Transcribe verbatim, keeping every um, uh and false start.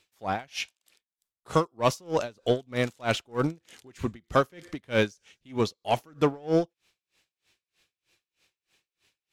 Flash, Kurt Russell as Old Man Flash Gordon, which would be perfect because he was offered the role